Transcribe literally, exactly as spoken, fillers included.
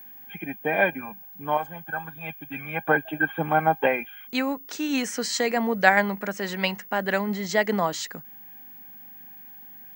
Esse critério, nós entramos em epidemia a partir da semana dez. E o que isso chega a mudar no procedimento padrão de diagnóstico?